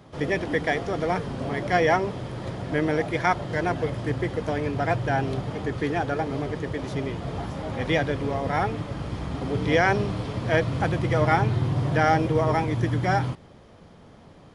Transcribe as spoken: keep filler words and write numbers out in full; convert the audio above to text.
Intinya D P K itu adalah mereka yang memiliki hak karena K T P Kutawan Barat dan K T P-nya adalah memang K T P di sini. Jadi ada dua orang, kemudian eh, ada tiga orang dan dua orang itu juga